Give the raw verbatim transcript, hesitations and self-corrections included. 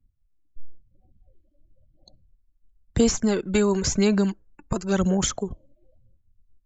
песня белым снегом под гармошку